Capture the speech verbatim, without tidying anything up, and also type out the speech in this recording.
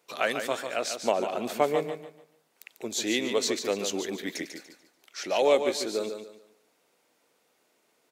Einfach erstmal anfangen und sehen, was sich dann so entwickelt. Schlauer bist du dann